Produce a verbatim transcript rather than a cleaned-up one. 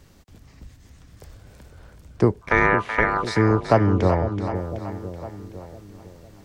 Tuk cu kan rawng.